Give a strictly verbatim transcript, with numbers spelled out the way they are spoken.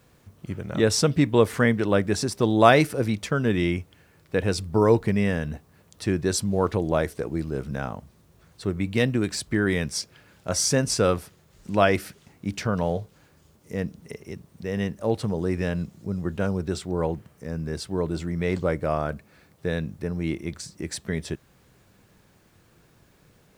even now. Yes, some people have framed it like this. It's the life of eternity that has broken in to this mortal life that we live now. So we begin to experience a sense of life eternal, and it, and it ultimately then, when we're done with this world and this world is remade by God, then then we ex- experience it